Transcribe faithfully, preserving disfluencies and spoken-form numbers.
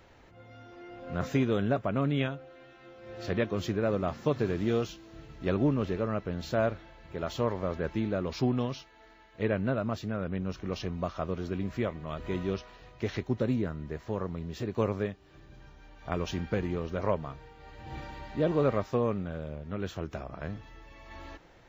Nacido en la Panonia, sería considerado el azote de Dios, y algunos llegaron a pensar que las hordas de Atila, los hunos, eran nada más y nada menos que los embajadores del infierno, aquellos que ejecutarían de forma y misericordia a los imperios de Roma. Y algo de razón eh, no les faltaba, ¿eh?